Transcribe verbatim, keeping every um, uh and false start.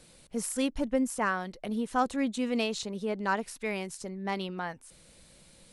His sleep had been sound, and he felt a rejuvenation he had not experienced in many months.